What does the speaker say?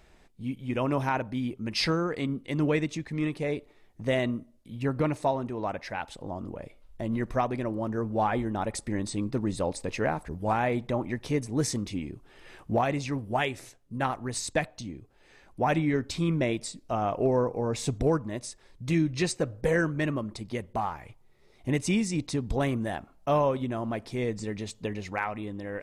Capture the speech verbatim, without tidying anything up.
you, you don't know how to be mature in, in the way that you communicate, then you're going to fall into a lot of traps along the way. And you're probably going to wonder why you're not experiencing the results that you're after. Why don't your kids listen to you? Why does your wife not respect you? Why do your teammates uh, or, or subordinates do just the bare minimum to get by? And it's easy to blame them. Oh, you know, my kids, they're just they're just rowdy and they're